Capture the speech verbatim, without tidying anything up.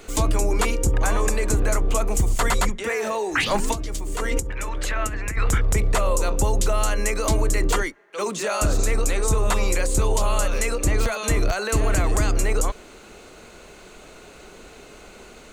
Fucking with me, I know niggas that'll plug them for free. You pay hoes, I'm fucking for free. No charge, nigga. Big dog, got Bogart, nigga, I'm with that Drake. No charge, nigga. nigga. So weed, that's so hard, nigga. Trap nigga, I live when I rap, nigga.